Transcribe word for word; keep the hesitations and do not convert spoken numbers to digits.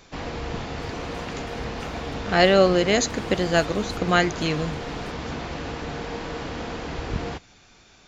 орел и решка перезагрузка мальдивы